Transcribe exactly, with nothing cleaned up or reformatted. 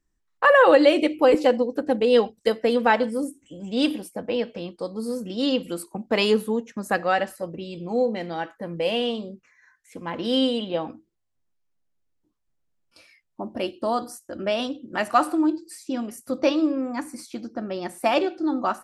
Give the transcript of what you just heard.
Ah, não, eu olhei depois de adulta também. Eu, eu tenho vários dos livros também, eu tenho todos os livros. Comprei os últimos agora sobre Númenor também, Silmarillion. Comprei todos também, mas gosto muito dos filmes. Tu tem assistido também a série ou tu não gosta